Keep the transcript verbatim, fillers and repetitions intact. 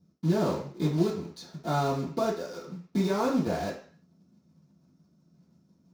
No, it wouldn't. Um, but uh, beyond that,